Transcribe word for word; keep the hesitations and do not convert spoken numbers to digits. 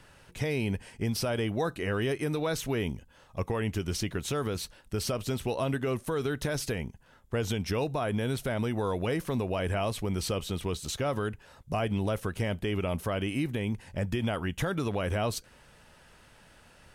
cocaine inside a work area in the West Wing. According to the Secret Service, the substance will undergo further testing. President Joe Biden and his family were away from the White House when the substance was discovered. Biden left for Camp David on Friday evening and did not return to the White House.